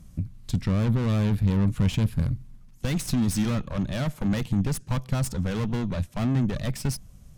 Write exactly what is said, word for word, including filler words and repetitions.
to Drive Alive here on Fresh F M. Thanks to New Zealand On Air for making this podcast available by funding the access